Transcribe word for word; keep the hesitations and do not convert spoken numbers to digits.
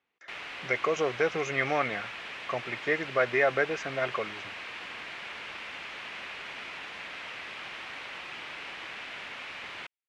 The cause of death was pneumonia, complicated by diabetes and alcoholism.